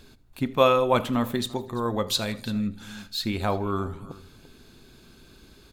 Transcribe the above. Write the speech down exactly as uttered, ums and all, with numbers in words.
keep uh, watching our Facebook or our website and see how we're